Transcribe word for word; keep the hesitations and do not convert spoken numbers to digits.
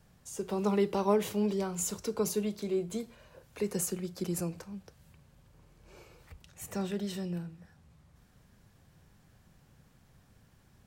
Cependant les paroles font bien, surtout quand celui qui les dit plaît à celui qui les entend. C'est un joli jeune homme.